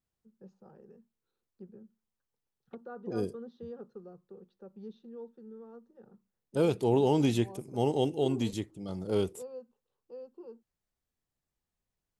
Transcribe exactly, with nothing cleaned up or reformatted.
vesaire gibi. Hatta biraz E, bana şeyi hatırlattı o kitap. Yeşil Yol filmi vardı ya. evet, onu, onu İzlediysen diyecektim. Onu, muhakkak. onu, onu diyecektim ben de. Evet. Evet, evet, evet.